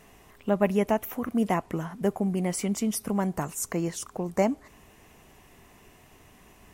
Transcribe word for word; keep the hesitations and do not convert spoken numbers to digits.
La varietat formidable de combinacions instrumentals que hi escoltem